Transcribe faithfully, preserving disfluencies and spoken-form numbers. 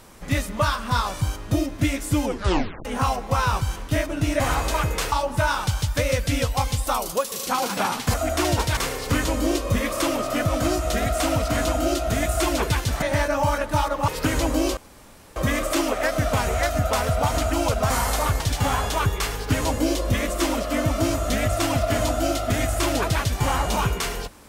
This my house, woo big suit, how wild. Can't believe that I rock it all out. Fayetteville, Arkansas, what you talking about? What we doing? Screaming woo big suit, screaming woo big suit, screaming woo big suit. They had a heart to call them up. Screaming woo big suit. Everybody, everybody's what we doing. Like I rock it, I rock it. Screaming woo big suit, screaming woo big suit, screaming woo big suit. I got to try rock it.